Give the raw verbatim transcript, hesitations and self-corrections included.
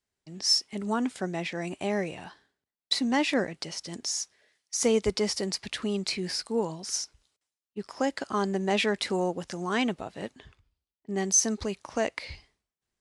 and one for measuring area. To measure a distance, say the distance between two schools, you click on the Measure tool with the line above it, and then simply click